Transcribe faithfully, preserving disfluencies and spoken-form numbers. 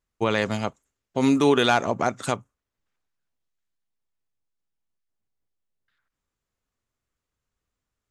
ดูอะไรไหมครับผมดู The Last of Us ครับ